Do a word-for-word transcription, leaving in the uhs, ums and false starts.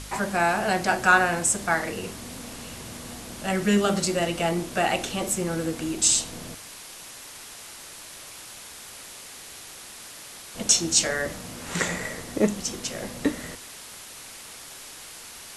Africa, and I've gone on a safari. And I'd really love to do that again, but I can't say no to the beach. A teacher. A teacher.